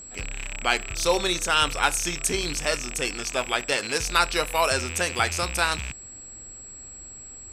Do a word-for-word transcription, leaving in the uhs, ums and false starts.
Like, so many times I see teams hesitating and stuff like that, and it's not your fault as a tank. Like, sometimes